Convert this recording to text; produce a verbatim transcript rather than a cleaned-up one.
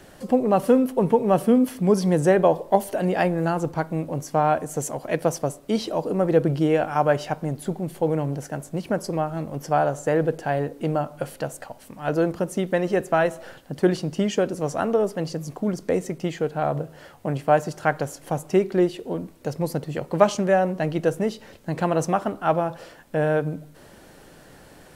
Punkt Nummer fünf und Punkt Nummer fünf muss ich mir selber auch oft an die eigene Nase packen, und zwar ist das auch etwas, was ich auch immer wieder begehe, aber ich habe mir in Zukunft vorgenommen, das Ganze nicht mehr zu machen, und zwar dasselbe Teil immer öfters kaufen. Also im Prinzip, wenn ich jetzt weiß, natürlich ein T-Shirt ist was anderes, wenn ich jetzt ein cooles Basic-T-Shirt habe und ich weiß, ich trage das fast täglich und das muss natürlich auch gewaschen werden, dann geht das nicht, dann kann man das machen, aber ähm,